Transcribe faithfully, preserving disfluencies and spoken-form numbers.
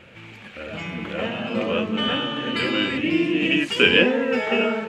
Когда в одна любви света